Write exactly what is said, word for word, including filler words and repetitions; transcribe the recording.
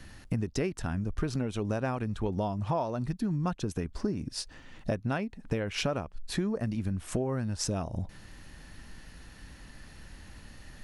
In the daytime, the prisoners are let out into a long hall and can do much as they please. At night, they are shut up, two and even four in a cell.